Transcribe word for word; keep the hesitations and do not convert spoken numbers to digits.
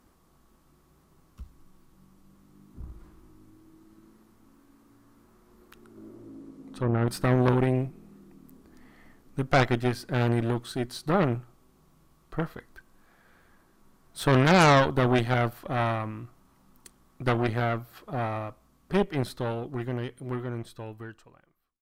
So now it's downloading the packages and it looks it's done. Perfect. So now that we have um, that we have uh, pip installed, we're gonna we're gonna install virtualenv.